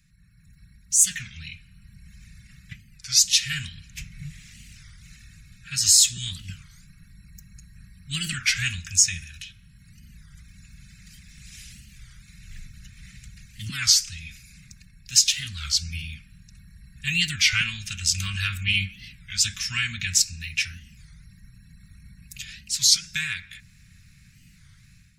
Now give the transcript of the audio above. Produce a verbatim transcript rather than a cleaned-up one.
Secondly, this channel has a swan. What other channel can say that? And lastly, this channel has me. Any other channel that does not have me is a crime against nature. So sit back,